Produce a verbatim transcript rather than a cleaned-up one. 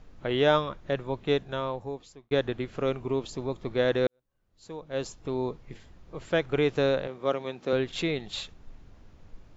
A young advocate now hopes to get the different groups to work together so as to eff- affect greater environmental change.